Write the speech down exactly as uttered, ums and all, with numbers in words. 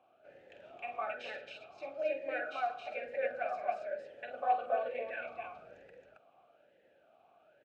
I march, simply march against the oppressors, and the world of world came down.